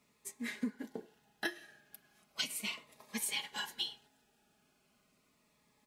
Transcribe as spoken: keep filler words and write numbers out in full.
What's that? What's that above me?